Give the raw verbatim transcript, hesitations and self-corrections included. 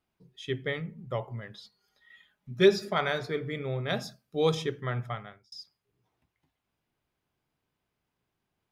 shipping documents. This finance will be known as post shipment finance.